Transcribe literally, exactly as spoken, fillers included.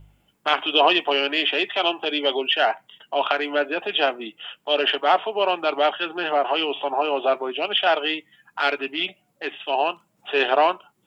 محدوده‌های پایانی شهید کلانتری و گلشهر. آخرین وضعیت جوی: بارش برف و باران در برخی از محورهای استان‌های آذربایجان شرقی، اردبیل، اصفهان، تهران،